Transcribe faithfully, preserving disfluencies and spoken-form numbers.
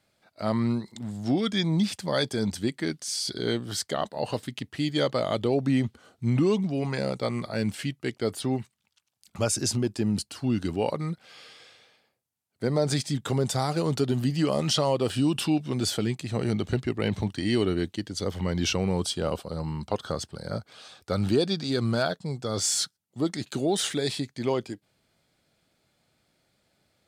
Ähm, wurde nicht weiterentwickelt. Äh, es gab auch auf Wikipedia bei Adobe nirgendwo mehr dann ein Feedback dazu. Was ist mit dem Tool geworden? Wenn man sich die Kommentare unter dem Video anschaut auf YouTube, und das verlinke ich euch unter pimp your brain punkt de oder ihr geht jetzt einfach mal in die Shownotes hier auf eurem Podcast-Player, dann werdet ihr merken, dass wirklich großflächig die Leute